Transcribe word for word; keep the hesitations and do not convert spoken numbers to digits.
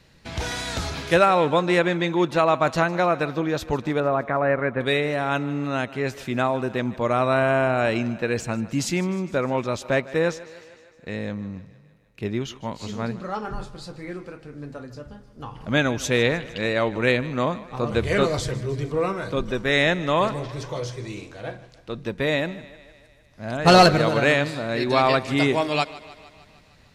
Què tal? Bon dia, benvinguts a la Patxanga, la tertúlia esportiva de la Cala R T V en aquest final de temporada interessantíssim per molts aspectes. Eh, què dius, José Mari? Sí, un programa, no? És per saber-ho, per mentalitzar-te? No. A mi no ho sé, eh? Ja ho veurem, no? Ah, tot què? No va ser l'últim programa? Tot depèn, no? Hi ha moltes coses que dir encara. Tot depèn. Eh? Vale, vale, ja ho veurem. Igual aquí...